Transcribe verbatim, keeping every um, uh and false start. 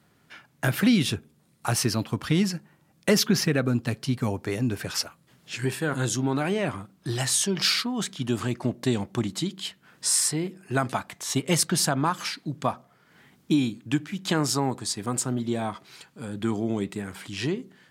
inflige à ces entreprises. Est-ce que c'est la bonne tactique européenne de faire ça ? Je vais faire un zoom en arrière. La seule chose qui devrait compter en politique, c'est l'impact. C'est est-ce que ça marche ou pas ? Et depuis quinze ans que ces vingt-cinq milliards d'euros ont été infligés,